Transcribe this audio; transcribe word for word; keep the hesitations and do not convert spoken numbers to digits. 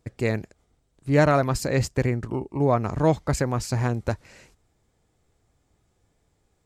vierailemassa Esterin luona, rohkaisemassa häntä.